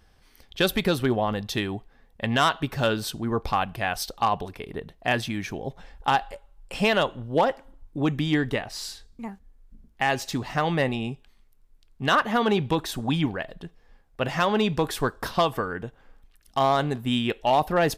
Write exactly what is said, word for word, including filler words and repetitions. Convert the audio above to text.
Just because we wanted to, and not because we were podcast obligated, as usual. Uh, Hannah, what would be your guess yeah. as to how many, not how many books we read, but how many books were covered on the Authorized